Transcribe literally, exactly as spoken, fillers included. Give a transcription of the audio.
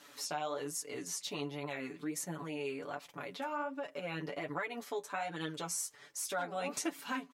Style is is changing. I recently left my job and am writing full time, and I'm just struggling oh. to find